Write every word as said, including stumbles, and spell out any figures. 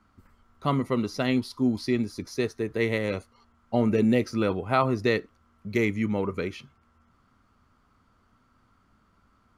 coming from the same school, seeing the success that they have on their next level? How has that gave you motivation?